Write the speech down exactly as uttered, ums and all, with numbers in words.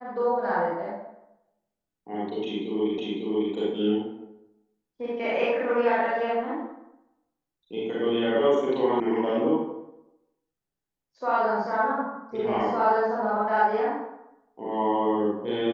दो बना देते हैं। हाँ तो ठीक है, वही ठीक है, कोई दिक्कत नहीं है। ठीक है, एक कटोरी आटा लिया हमने। एक कटोरी आटा, उसमें थोड़ा नमक डाल दो। स्वाद अनुसार ना। ठीक है, हाँ। स्वाद अनुसार नमक डाल दिया। और फिर